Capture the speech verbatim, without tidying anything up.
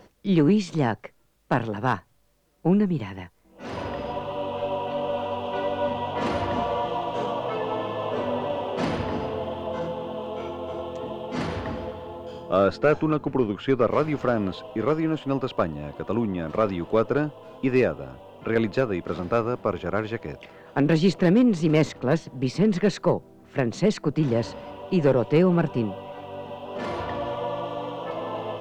Lluís Llach, Parlavà, una mirada. Ha estat una coproducció de Ràdio France i Ràdio Nacional d'Espanya, Catalunya, Ràdio quatre, ideada, realitzada i presentada per Gerard Jaquet. Enregistraments i mescles, Vicenç Gascó, Francesc Cotillas i Doroteo Martín.